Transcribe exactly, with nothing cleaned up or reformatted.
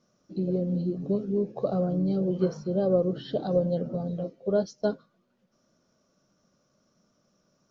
Iyo mihigo y'uko Abanyabugesera barusha Abanyarwanda kurasa